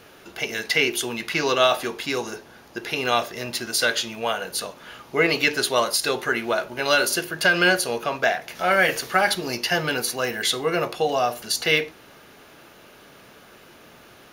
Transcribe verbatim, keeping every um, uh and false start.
the, paint, the tape, so when you peel it off, you'll peel the, the paint off into the section you wanted. So we're going to get this while it's still pretty wet. We're going to let it sit for ten minutes and we'll come back. Alright, it's approximately ten minutes later, so we're going to pull off this tape.